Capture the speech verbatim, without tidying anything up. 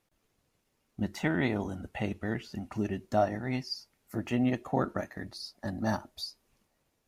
Material in the papers included diaries, Virginia court records, and maps.